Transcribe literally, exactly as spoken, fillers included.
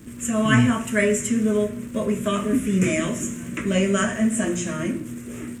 So I helped raise two little, what we thought were females, Layla and Sunshine.